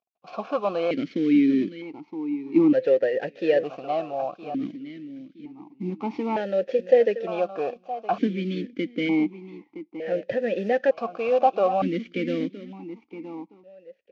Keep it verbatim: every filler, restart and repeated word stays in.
祖父母の家がそういうような状態で空き家ですね。もう昔はあのちっちゃい時によく遊びに行ってて、多分田舎特有だと思うんですけど、